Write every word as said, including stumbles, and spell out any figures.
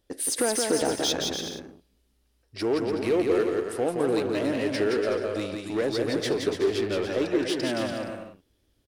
It's stress reduction. George Gilbert, formerly manager of the residential division of Hagerstown